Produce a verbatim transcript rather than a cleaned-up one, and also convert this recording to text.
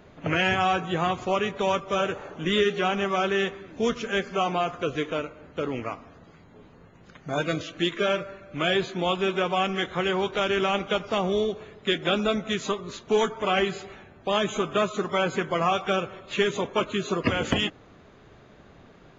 मैं आज यहाँ फौरी तौर पर लिए जाने वाले कुछ इक़दामात का जिक्र करूंगा। मैडम स्पीकर, मैं इस मौज़े ज़बान में खड़े होकर ऐलान करता हूँ कि गंदम की स्पोर्ट प्राइस पाँच सौ दस रुपए से बढ़ाकर छह सौ पच्चीस रुपए फी